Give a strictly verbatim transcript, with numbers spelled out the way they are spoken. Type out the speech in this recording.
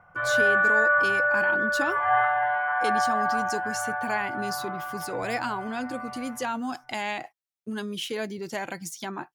cedro e arancia, e diciamo utilizzo queste tre nel suo diffusore. Ah, un altro che utilizziamo è una miscela di doTERRA che si chiama